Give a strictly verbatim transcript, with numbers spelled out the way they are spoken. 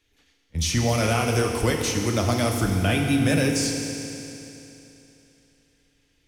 And she wanted out of there quick. She wouldn't have hung out for ninety minutes.